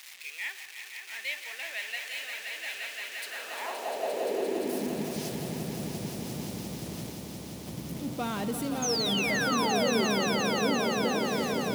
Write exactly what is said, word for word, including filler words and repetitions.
அதே போல் வெள்ளத்தையும் வந்து நல்லா இப்போ அரிசி மாவு ரெண்டு கப்பு